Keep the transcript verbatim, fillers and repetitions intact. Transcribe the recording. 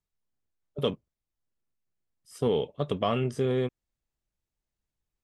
あと、そう、あとバンズ